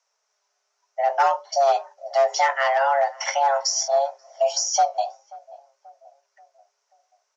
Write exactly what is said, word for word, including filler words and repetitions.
Le banquier devient alors le créancier du cédé.